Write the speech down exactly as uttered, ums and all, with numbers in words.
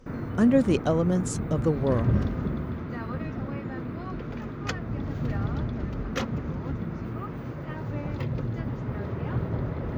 Under the Elements of the World.